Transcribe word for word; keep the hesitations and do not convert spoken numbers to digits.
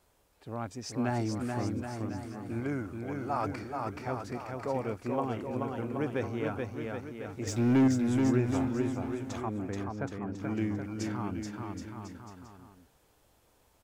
derives its name from, name from, from Lu, or Lug, Lug, Celtic god of light. The river here is Lug's River, River, Tun being settled, Lu Tun.